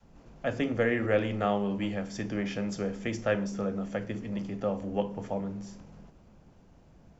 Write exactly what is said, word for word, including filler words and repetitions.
I think very rarely now will we have situations where face time is still an effective indicator of work performance.